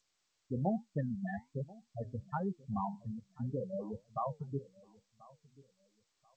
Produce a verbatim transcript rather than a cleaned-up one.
The mountain massif has the highest mountains in the area south of the city.